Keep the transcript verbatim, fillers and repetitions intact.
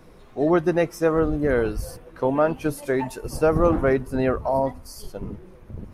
Over the next several years, "Comanche" staged several raids near Austin.